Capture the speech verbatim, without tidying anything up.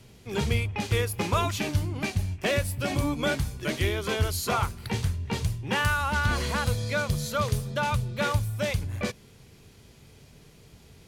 The meat is the motion, it's the movement that gives it a suck. Now I had a girl so doggone thin.